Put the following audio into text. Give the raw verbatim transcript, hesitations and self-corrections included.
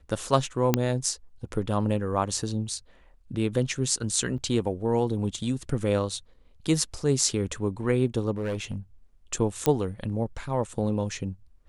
the flushed romance, the predominant eroticisms, the adventurous uncertainty of a world in which youth prevails, gives place here to a grave deliberation, to a fuller and more powerful emotion.